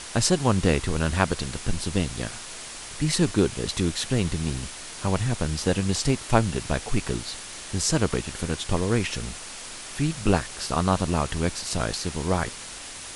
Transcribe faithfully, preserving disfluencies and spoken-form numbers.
I said one day to an inhabitant of Pennsylvania, "Be so good as to explain to me how it happens that an estate founded by Quakers is celebrated for its toleration. Freed blacks are not allowed to exercise civil rights.